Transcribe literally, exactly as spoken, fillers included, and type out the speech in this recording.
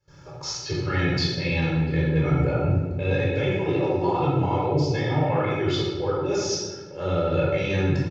to print, and, and then I'm done. Uh, and thankfully, a lot of models now are either supportless uh, and